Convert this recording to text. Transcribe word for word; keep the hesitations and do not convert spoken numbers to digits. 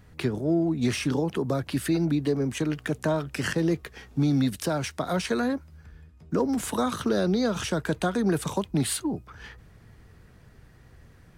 נמכרו ישירות או בעקיפין בידי ממשלת קטר כחלק ממבצע ההשפעה שלהם? לא מופרך להניח שהקטרים לפחות ניסו.